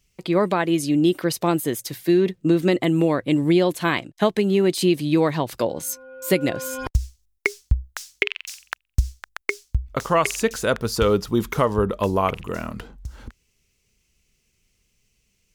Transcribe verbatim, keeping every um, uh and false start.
your body's unique responses to food, movement, and more in real time, helping you achieve your health goals. Signos. Across six episodes, we've covered a lot of ground.